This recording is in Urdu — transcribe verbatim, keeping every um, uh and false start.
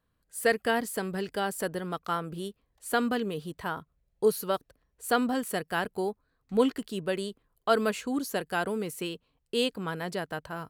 سرکار سنبھل کا صدر مقام بھی سنبھل میں ہی تھا اس وقت سنبھل سرکار کو ملک کی بڑی اور مشہور سرکاروں میں سے ایک مانا جاتا تھا ۔